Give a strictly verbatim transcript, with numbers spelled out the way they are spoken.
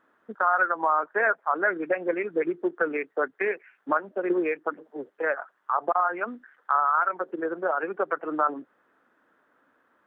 காரணமாக பல இடங்களில் வெடிப்புகள் ஏற்பட்டு மண் சரிவு ஏற்பட்ட அபாயம் ஆரம்பத்திலிருந்து அறிவிக்கப்பட்டிருந்தாலும்